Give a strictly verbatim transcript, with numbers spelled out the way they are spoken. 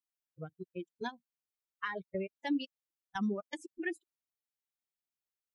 Al revés también, la morra siempre estuvo